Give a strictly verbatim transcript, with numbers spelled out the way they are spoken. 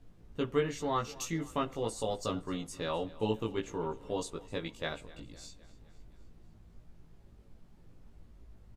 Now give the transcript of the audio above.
The British launched two frontal assaults on Breed's Hill, both of which were repulsed with heavy casualties.